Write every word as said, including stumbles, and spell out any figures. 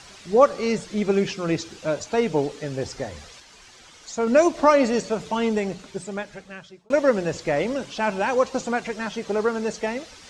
What is evolutionarily st uh, stable in this game? So no prizes for finding the symmetric Nash equilibrium in this game. Shout it out. What's the symmetric Nash equilibrium in this game?